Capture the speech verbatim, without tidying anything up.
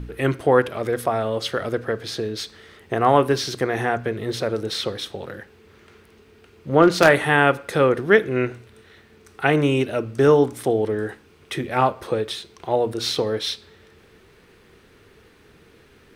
import other files for other purposes, and all of this is going to happen inside of this source folder. Once I have code written, I need a build folder to output all of the source.